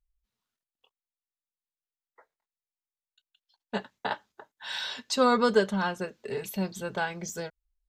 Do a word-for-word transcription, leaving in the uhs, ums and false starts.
Çorba da taze e, sebzeden güzel.